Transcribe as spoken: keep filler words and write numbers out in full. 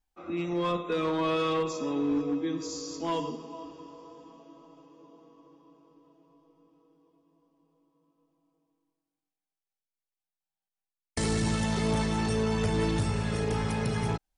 وتواصوا بالصبر